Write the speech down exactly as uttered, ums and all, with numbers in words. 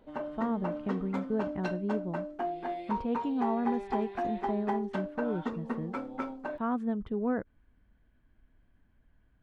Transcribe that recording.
Father can bring good out of evil, and taking all our mistakes and failings and foolishnesses, cause them to work